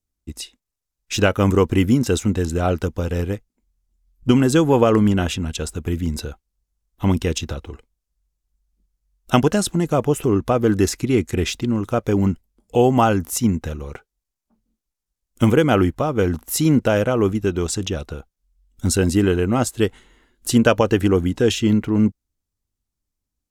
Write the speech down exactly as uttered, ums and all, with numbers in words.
Și dacă în vreo privință sunteți de altă părere, Dumnezeu vă va lumina și în această privință. Am încheiat citatul. Am putea spune că apostolul Pavel descrie creștinul ca pe un om al țintelor. În vremea lui Pavel, ținta era lovită de o săgeată, însă în zilele noastre, ținta poate fi lovită și într-un